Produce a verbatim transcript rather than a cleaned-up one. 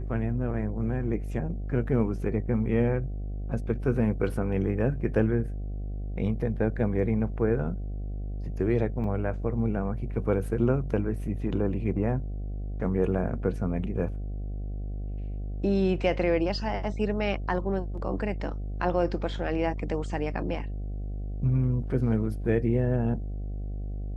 poniéndome en una elección, creo que me gustaría cambiar aspectos de mi personalidad que tal vez he intentado cambiar y no puedo. Si tuviera como la fórmula mágica para hacerlo, tal vez sí, sí lo elegiría, cambiar la personalidad. ¿Y te atreverías a decirme alguno en concreto? ¿Algo de tu personalidad que te gustaría cambiar? Mm, pues me gustaría